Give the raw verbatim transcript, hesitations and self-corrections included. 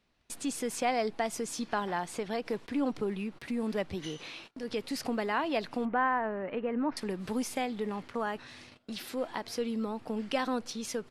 La justice sociale, elle passe aussi par là. C'est vrai que plus on pollue, plus on doit payer. Donc il y a tout ce combat-là. Il y a le combat euh, également sur le Bruxelles de l'emploi. Il faut absolument qu'on garantisse aux